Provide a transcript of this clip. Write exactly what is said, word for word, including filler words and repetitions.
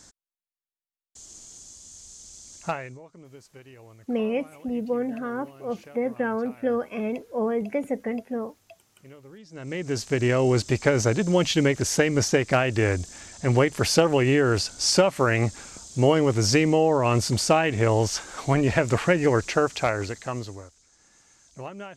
Hi, and welcome to this video on the Males live on half of the ground floor and all the second floor. You know, the reason I made this video was because I didn't want you to make the same mistake I did and wait for several years suffering mowing with a Z-mower on some side hills when you have the regular turf tires it comes with. Now, I'm not